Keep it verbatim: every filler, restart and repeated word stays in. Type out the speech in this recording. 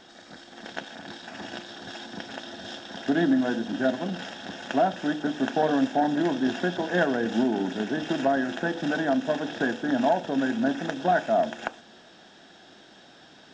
Good evening, ladies and gentlemen. Last week, this reporter informed you of the official air raid rules as issued by your State Committee on Public Safety and also made mention of blackouts.